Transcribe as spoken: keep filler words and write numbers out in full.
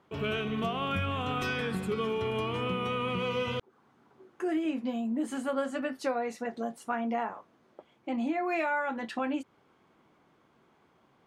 Open my eyes to the world. Good evening. This is Elizabeth Joyce with Let's Find Out. And here we are on the twenty-sixth.